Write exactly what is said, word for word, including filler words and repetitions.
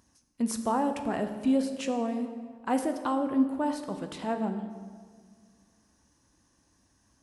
Inspired by a fierce joy, I set out in quest of a tavern.